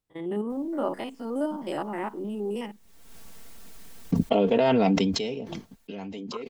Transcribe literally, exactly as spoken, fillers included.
nướng đồ các thứ á, thì ở ngoài đó cũng vui á. Ờ cái đó anh làm tiền chế kìa. Làm tiền chế